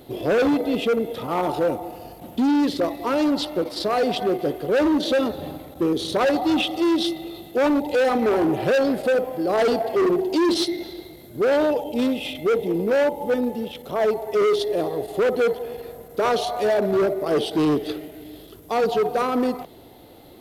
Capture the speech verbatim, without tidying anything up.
heutigen Tage diese einst bezeichnete Grenze beseitigt ist und er mein Helfer bleibt und ist, wo ich, wo die Notwendigkeit es erfordert, dass er mir beisteht. Also damit